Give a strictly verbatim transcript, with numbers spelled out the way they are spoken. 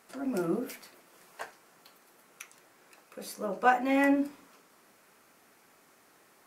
removed. Push the little button in.